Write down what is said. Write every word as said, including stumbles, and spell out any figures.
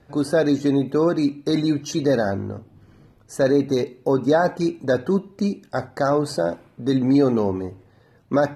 accusare i genitori e li uccideranno. Sarete odiati da tutti a causa del mio nome, ma